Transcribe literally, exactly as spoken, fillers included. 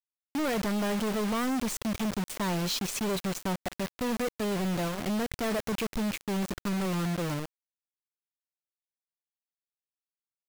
Laura Dunbar gave a long, discontented sigh as she seated herself at her favorite bay window and looked out at the dripping trees upon the lawn below.